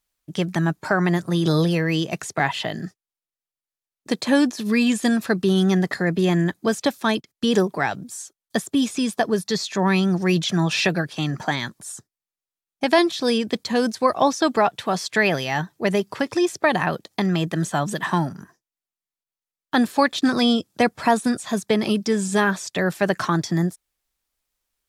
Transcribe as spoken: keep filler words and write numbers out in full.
give them a permanently leery expression. The toad's reason for being in the Caribbean was to fight beetle grubs, a species that was destroying regional sugarcane plants. Eventually, the toads were also brought to Australia, where they quickly spread out and made themselves at home. Unfortunately, their presence has been a disaster for the continent's